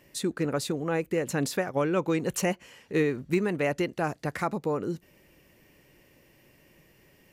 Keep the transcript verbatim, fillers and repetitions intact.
syv generationer, ikke? Det er altså en svær rolle at gå ind og tage. Øh, vil man være den, der, der kapper båndet?